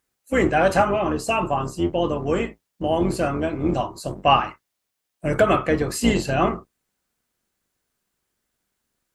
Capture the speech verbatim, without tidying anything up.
歡迎大家參加我哋三藩市播道會網上嘅五堂崇拜。我哋今日繼續思想